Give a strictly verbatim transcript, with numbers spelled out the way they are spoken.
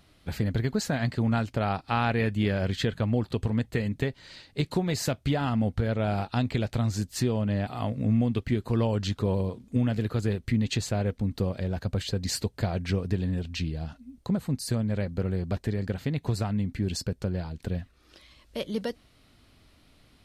alla fine, perché questa è anche un'altra area di uh, ricerca molto promettente, e come sappiamo per uh, anche la transizione a un mondo più ecologico, una delle cose più necessarie appunto è la capacità di stoccaggio dell'energia. Come funzionerebbero le batterie al grafene e cosa hanno in più rispetto alle altre? Beh, le batterie